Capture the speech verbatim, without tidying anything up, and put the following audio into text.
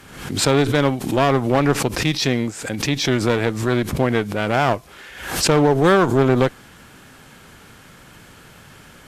So there's been a lot of wonderful teachings and teachers that have really pointed that out. So what we're really looking